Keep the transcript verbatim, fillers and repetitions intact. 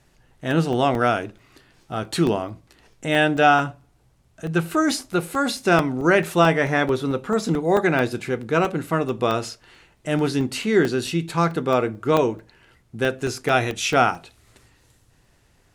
And it was a long ride, uh, too long. And uh, the first the first um, red flag I had was when the person who organized the trip got up in front of the bus and was in tears as she talked about a goat that this guy had shot.